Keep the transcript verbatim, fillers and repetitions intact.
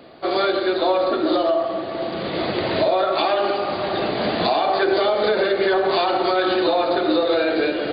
के दौर से गुजरा और आज आपके सामने है कि हम आजमाइश के दौर से गुजर रहे थे।